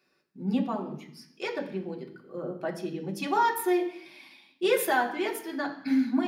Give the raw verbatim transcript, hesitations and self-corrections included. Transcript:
не получится. Это приводит к потере мотивации, и, соответственно, мы